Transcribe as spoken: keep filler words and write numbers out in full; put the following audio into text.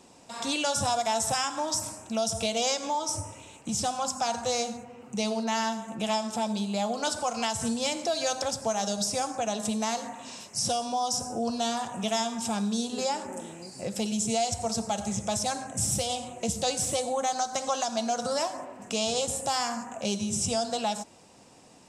Aquí los abrazamos, los queremos y somos parte de una gran familia, unos por nacimiento y otros por adopción, pero al final somos una gran familia. Felicidades por su participación. Sé, estoy segura, no tengo la menor duda, que esta edición de la